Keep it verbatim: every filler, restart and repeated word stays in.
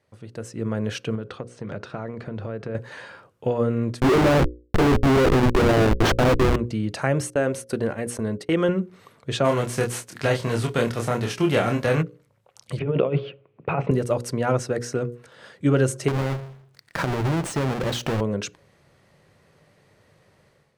Hoffe ich, dass ihr meine Stimme trotzdem ertragen könnt heute. Und wie immer findet ihr in der Beschreibung die Timestamps zu den einzelnen Themen. Wir schauen uns jetzt gleich eine super interessante Studie an, denn ich will mit euch, passend jetzt auch zum Jahreswechsel, über das Thema Kalorienzählen und Essstörungen sprechen.